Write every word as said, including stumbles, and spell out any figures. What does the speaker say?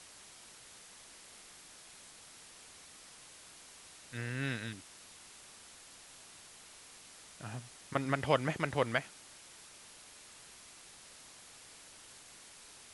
อืมอืมอ่ามันมันทนไหมมันทนไหม